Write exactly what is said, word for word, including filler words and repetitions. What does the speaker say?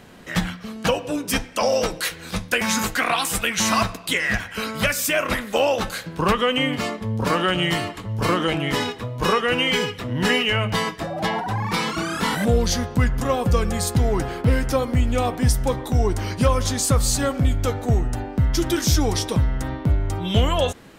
То будет толк, ты же в красной шапке, я серый волк. Прогони, прогони, прогони, прогони меня. Может быть, правда не стоит, это меня беспокоит. Я же совсем не такой. Чё ты ржёшь там? Мы